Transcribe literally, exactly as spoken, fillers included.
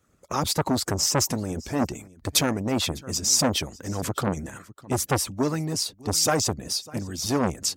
Obstacles consistently impending, determination is essential in overcoming them. It's this willingness, decisiveness, and resilience